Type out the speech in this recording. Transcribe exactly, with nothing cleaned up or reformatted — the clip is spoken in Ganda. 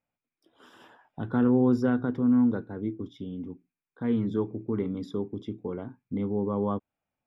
Akalowoozo akatono nga kabi ku kintu kayinza okukulemesa okukikola ne bw'oba wa